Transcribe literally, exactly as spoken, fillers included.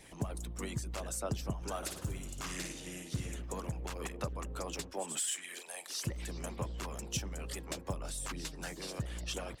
Live to break, c'est dans la salle, je fais un live to break. Yeah, yeah, yeah. Bottom boy, t'as pas le cardio pour me suivre, nigga. T'es même pas bonne, tu mérites même pas la suite, nigga.